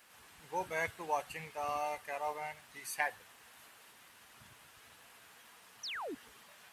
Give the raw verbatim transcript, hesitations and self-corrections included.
Go back to watching the caravan, he said.